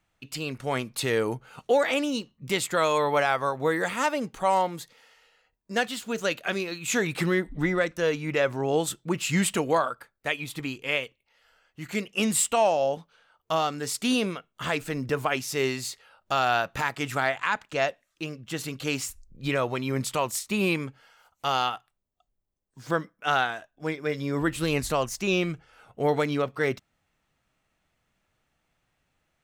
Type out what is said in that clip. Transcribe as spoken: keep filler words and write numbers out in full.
eighteen point two or any distro or whatever where you're having problems, not just with like, I mean, sure, you can re- rewrite the U dev rules, which used to work. That used to be it. You can install um, the Steam-devices uh, package via apt-get in, just in case, you know, when you installed Steam, uh, from uh, when, when you originally installed Steam or when you upgrade